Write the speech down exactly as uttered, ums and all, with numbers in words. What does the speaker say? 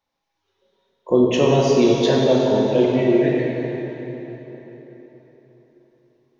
Kontso gazi otzandako traineruek